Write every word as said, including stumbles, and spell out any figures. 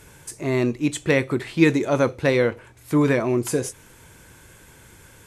and each player could hear the other player through their own system.